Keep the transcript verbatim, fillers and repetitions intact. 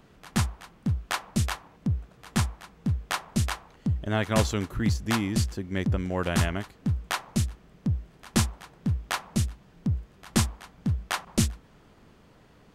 And I can also increase these to make them more dynamic.